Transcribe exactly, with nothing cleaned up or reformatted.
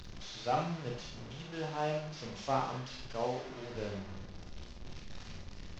zusammen mit Giebelheim zum Pfarramt Gau-Oden.